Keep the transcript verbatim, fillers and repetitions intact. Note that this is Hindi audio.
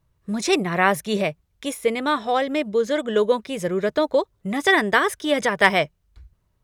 मुझे नाराजगी है कि सिनेमा हॉल में बुजुर्ग लोगों की जरूरतों को नजरअंदाज किया जाता है।